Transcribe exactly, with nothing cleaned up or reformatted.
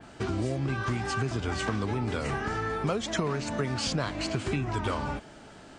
warmly greets visitors from the window. Most tourists bring snacks to feed the dog.